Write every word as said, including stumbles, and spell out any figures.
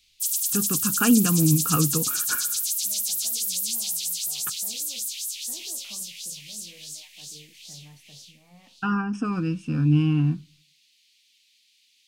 ちょっと高いんだもん、買うと。ね、高いでも今はなんか、材料、材料買うにしてもね、いろいろ値上がりしちゃいましたしね。ああ、そうですよね。